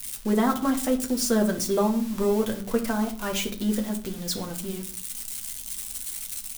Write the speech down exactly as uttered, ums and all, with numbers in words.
Without my faithful servant's long, broad, and quick eye, I should even have been as one of you.